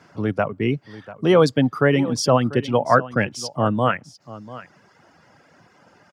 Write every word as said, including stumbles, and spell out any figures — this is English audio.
I believe that would be. Leo has been creating and selling digital art prints online.